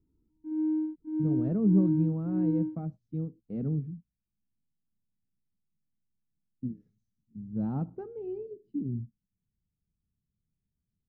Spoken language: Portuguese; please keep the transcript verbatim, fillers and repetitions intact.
Não era um joguinho, ah, é facinho. Era um... Exatamente.